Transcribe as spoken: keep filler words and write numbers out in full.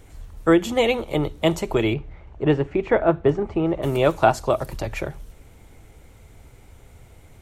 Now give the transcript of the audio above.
Originating in antiquity, it is a feature of Byzantine and Neoclassical architecture.